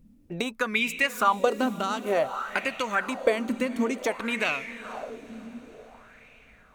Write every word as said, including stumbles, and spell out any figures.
ਤੁਹਾਡੀ ਕਮੀਜ਼ 'ਤੇ ਸਾਂਬਰ ਦਾ ਦਾਗ ਹੈ ਅਤੇ ਤੁਹਾਡੀ ਪੈਂਟ 'ਤੇ ਥੋੜ੍ਹੀ ਚਟਨੀ ਦਾ।